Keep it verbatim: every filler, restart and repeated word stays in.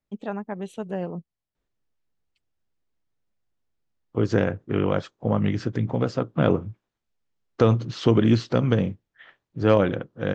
entrar na cabeça dela. Pois é, eu acho que como amiga você tem que conversar com ela, tanto sobre isso também. Dizer, olha,